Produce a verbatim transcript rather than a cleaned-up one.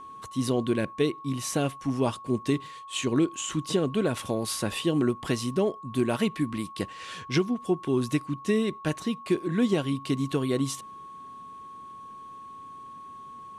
Partisans de la paix, ils savent pouvoir compter sur le soutien de la France, affirme le président de la République. Je vous propose d'écouter Patrick Le Yarrick, éditorialiste.